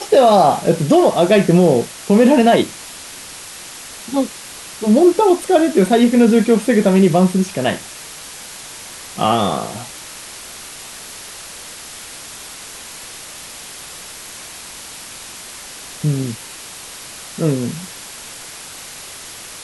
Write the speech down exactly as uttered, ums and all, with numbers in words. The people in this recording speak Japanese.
しては、えっと、どのあがいても止められない。もうモンターを使われるという最悪の状況を防ぐためにバンするしかない。ああ。うん。うん。